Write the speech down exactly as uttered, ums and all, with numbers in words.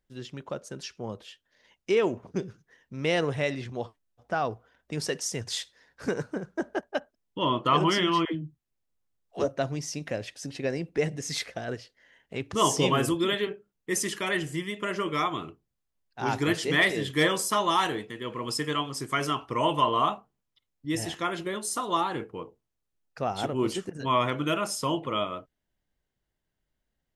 dois mil e quatrocentos pontos. Eu, mero Hellis mortal, tenho setecentos. Pô, não tá Eu não ruim consigo não, che- hein? Pô, tá ruim sim, cara. Acho que não consigo chegar nem perto desses caras. É Não, pô, mas impossível. o grande. Esses caras vivem pra jogar, mano. Os Ah, com grandes mestres certeza. ganham salário, entendeu? Pra você virar um. Você faz uma prova lá e esses É, caras ganham salário, pô. claro, Tipo, com tipo, certeza. uma remuneração pra.